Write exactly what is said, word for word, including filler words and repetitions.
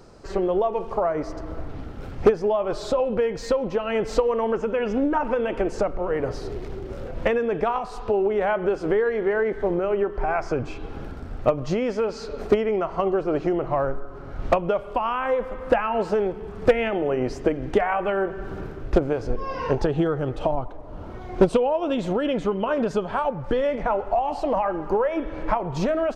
From the love of Christ, His love is so big, so giant, so enormous that there's nothing that can separate us. And in the gospel, we have this very, very familiar passage of Jesus feeding the hungers of the human heart, of the five thousand families that gathered to visit and to hear Him talk. And so all of these readings remind us of how big, how awesome, how great, how generous